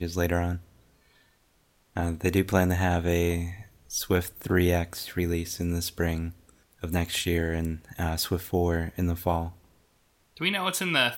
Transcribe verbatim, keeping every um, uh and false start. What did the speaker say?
later on. Uh, they do plan to have a Swift three X release in the spring of next year and uh, Swift four in the fall. Do we know what's in the